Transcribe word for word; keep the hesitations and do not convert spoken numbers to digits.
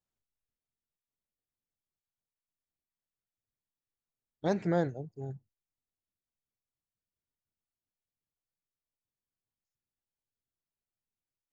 انت مان انت مان.